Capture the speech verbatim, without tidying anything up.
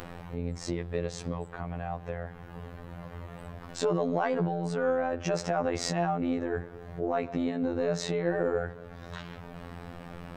You can see a bit of smoke coming out there. So the lightables are uh, just how they sound, either like the end of this here, or